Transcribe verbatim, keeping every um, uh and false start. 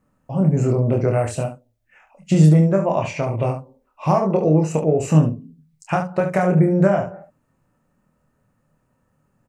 Allahın huzurunda görərsə, gizlində və aşkarda, harda olursa olsun, hətta qəlbində